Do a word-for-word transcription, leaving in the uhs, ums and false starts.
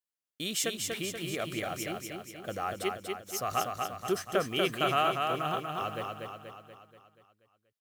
ईषद्भीतिः अपि आसीत्, कदाचित् सः दुष्टमेघः पुनः आगच्छति।